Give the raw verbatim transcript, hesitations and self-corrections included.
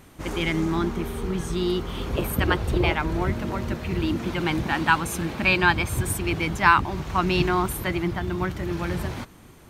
Vedere il Monte Fuji, e stamattina era molto molto più limpido mentre andavo sul treno, adesso si vede già un po' meno, sta diventando molto nuvoloso.